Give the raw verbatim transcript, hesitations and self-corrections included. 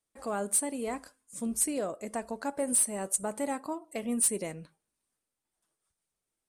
Hasierako altzariak funtzio eta kokapen zehatz baterako egin ziren.